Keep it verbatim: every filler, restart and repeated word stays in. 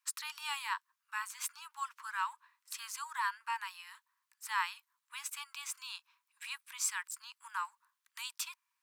अस्ट्रेलियाया बाजिस्नि बलफोराव सेजौ रान बानायो, जाय वेस्ट इंडिजनि भिभ रिचार्ड्सनि उनाव नैथि।